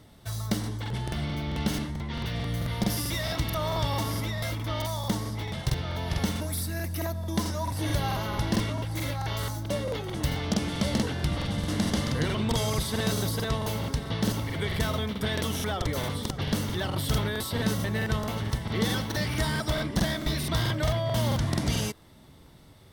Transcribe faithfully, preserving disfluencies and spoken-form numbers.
El amor es el deseo dejado entre tus labios, la razón es el veneno y el tejado entre mis manos.